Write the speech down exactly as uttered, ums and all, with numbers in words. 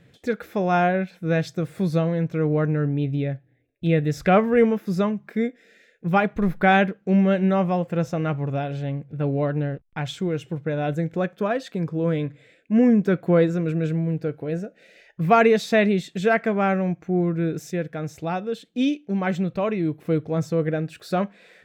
ter que falar desta fusão entre a Warner Media e a Discovery, uma fusão que vai provocar uma nova alteração na abordagem da Warner às suas propriedades intelectuais, que incluem muita coisa, mas mesmo muita coisa. Várias séries já acabaram por ser canceladas e o mais notório, o que foi o que lançou a grande discussão,